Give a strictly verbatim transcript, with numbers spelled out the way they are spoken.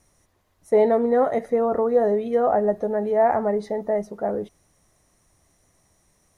Se denominó efebo rubio debido a la tonalidad amarillenta de su cabello.